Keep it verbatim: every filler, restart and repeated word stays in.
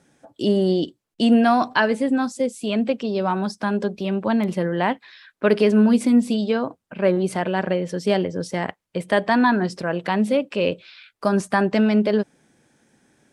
y, y no, a veces no se siente que llevamos tanto tiempo en el celular porque es muy sencillo revisar las redes sociales, o sea, está tan a nuestro alcance que constantemente lo